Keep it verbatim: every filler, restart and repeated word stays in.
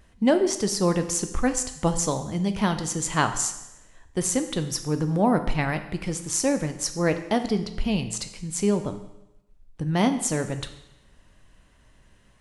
noticed a sort of suppressed bustle in the Countess's house. The symptoms were the more apparent because the servants were at evident pains to conceal them. The manservant